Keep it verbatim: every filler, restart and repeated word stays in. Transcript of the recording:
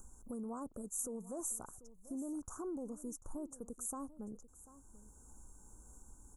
When Whitebeard saw this sight, he nearly tumbled off his perch with excitement.